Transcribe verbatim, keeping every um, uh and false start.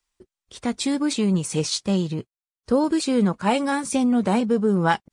北中部州に接している。東部州の海岸線の大部分は